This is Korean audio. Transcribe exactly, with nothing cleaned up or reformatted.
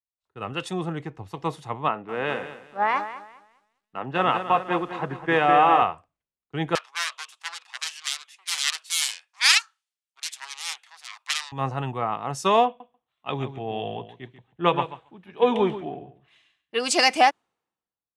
그 남자친구 손 이렇게 덥석덥석 잡으면 안 돼. 왜? 남자는 아빠 빼고 다 늑대야. 그러니까 누가 너 좋다고 해도 받아주지 말고 튕겨. 알았지? 응? 우리 정인이는 평생 아빠랑만 사는 거야. 알았어? 아이고 예뻐. 어떻게 예뻐. 일로 와봐. 어이구 예뻐. 그리고 제가 대학